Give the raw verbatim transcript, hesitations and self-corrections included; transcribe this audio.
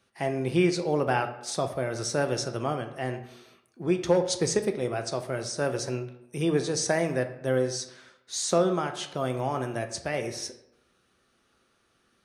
And he's all about software as a service at the moment. And we talked specifically about software as a service, and he was just saying that there is so much going on in that space.